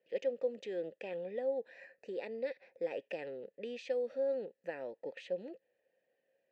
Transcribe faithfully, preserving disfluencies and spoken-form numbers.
ở trong công trường càng lâu thì anh á, lại càng đi sâu hơn vào cuộc sống.